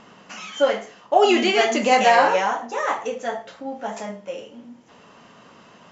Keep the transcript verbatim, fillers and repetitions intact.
So it's oh you did it together? Scarier. Yeah, it's a two person thing.